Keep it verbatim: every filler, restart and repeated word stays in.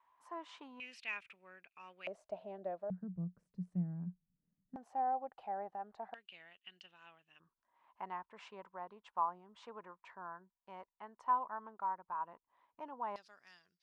So she used afterward always to hand over her books to Sarah, and Sarah would carry them to her garret and devour them. And after she had read each volume, she would return it and tell Ermengarde about it in a way of her own.